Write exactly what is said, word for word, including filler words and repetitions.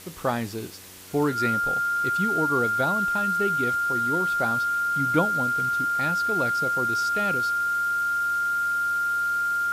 the prizes. For example, if you order a Valentine's Day gift for your spouse, you don't want them to ask Alexa for the status